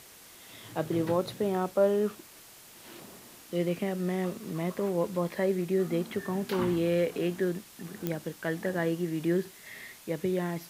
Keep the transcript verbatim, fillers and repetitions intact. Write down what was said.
अब रिवॉर्ड्स पे यहाँ पर ये देखें, अब मैं मैं तो बहुत सारी वीडियोस देख चुका हूँ, तो ये एक दो या फिर कल तक आएगी वीडियोस, या फिर यहाँ